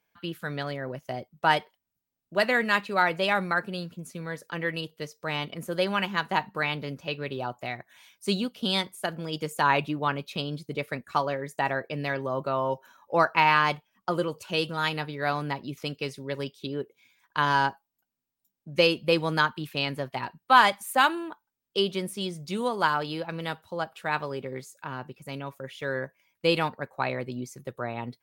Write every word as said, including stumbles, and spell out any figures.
be familiar with it, but whether or not you are, they are marketing consumers underneath this brand. And so they want to have that brand integrity out there. So you can't suddenly decide you want to change the different colors that are in their logo or add a little tagline of your own that you think is really cute. Uh, they, they will not be fans of that. But some agencies do allow you. I'm going to pull up Travel Leaders uh, because I know for sure they don't require the use of the brand.